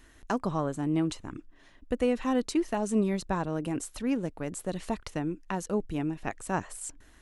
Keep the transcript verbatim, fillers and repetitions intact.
Alcohol is unknown to them, but they have had a two thousand years battle against three liquids that affect them as opium affects us.